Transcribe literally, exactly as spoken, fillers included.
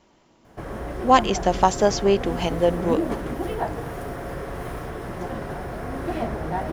what is the fastest way to Hendon Road